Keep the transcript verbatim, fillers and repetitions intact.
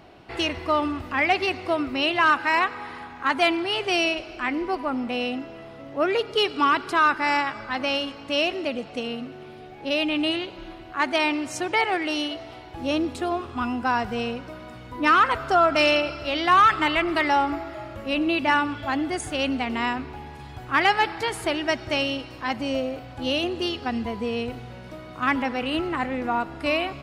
அழகிற்கும் மேலாக அதன் மீது அன்பு கொண்டேன். ஒளிக்கு மாற்றாக அதை தேர்ந்தெடுத்தேன். ஏனெனில் அதன் சுடரொளி என்றும் மங்காது. ஞானத்தோடு எல்லா நலன்களும் என்னிடம் வந்து சேர்ந்தன. அளவற்ற செல்வத்தை அது ஏந்தி வந்தது. ஆண்டவரின் அருள்வாக்கு.